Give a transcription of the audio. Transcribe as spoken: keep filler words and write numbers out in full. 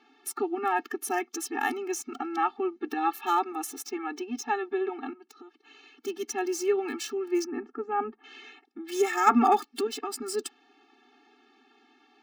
Corona hat gezeigt, dass wir einiges an Nachholbedarf haben, was das Thema digitale Bildung anbetrifft, Digitalisierung im Schulwesen insgesamt. Wir haben auch durchaus eine Situation,